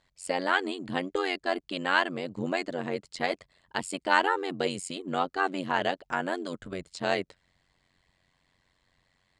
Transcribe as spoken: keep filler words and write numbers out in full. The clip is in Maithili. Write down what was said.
सैलानी घण्टों एकर किनारमे घुमैत रहैत छथि आ शिकारामे बैसि नौका विहारक आनन्द उठबैत छथि।